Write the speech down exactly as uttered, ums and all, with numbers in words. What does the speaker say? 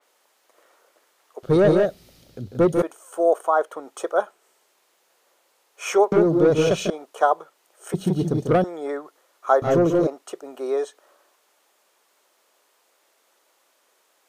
Up here, a Bedford four five ton tipper, short wheelbase chassis and cab, fitted with a brand new hydraulic and tipping gears.